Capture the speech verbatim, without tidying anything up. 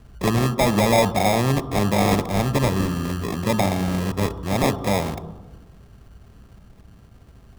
Give me the yellow bone, and then I'm gonna leave. Goodbye.